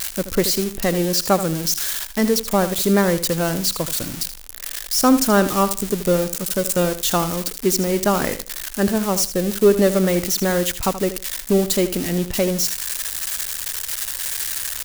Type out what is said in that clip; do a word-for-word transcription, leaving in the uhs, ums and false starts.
a pretty, penniless governess, and is privately married to her in Scotland. Some time after the birth of her third child, Ismay died, and her husband, who had never made his marriage public nor taken any pains